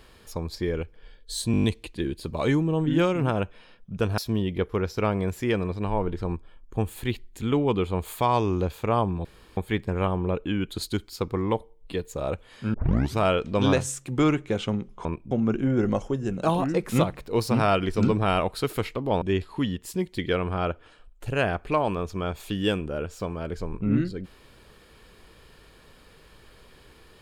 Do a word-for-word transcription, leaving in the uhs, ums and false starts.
som ser snyggt ut. Så bara, jo men om vi gör den här den här smyga på restaurangen-scenen och sen har vi liksom pommes frites-lådor som faller fram och pommes fritesen ramlar ut och studsar på locket så här. Mm. Och så här, de här läskburkar som kommer ur maskinen. Ja, mm. exakt. Och så här liksom mm. de här också första banan. Det är skitsnyggt tycker jag, de här träplanen som är fiender som är liksom mm. så...